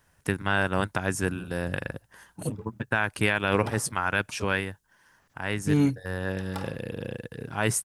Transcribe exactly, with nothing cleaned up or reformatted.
ما لو انت عايز ال- الجروب بتاعك يعلى روح اسمع راب شوية. عايز ال امم. آه، عايز